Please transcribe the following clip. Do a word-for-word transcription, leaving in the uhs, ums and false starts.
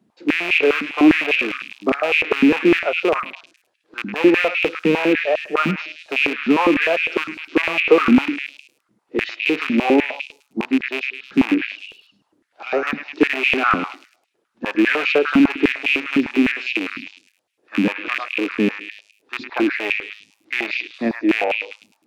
Smash and confession by Nicky Ashraf. They have to command at once to withdraw that from tournament. It's just more with just smash. I have to tell you now that no such indication has been received, and that possibly this country is at war.